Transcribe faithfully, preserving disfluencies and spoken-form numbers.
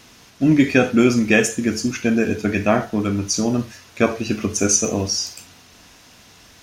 Umgekehrt lösen geistige Zustände, etwa Gedanken oder Emotionen, körperliche Prozesse aus.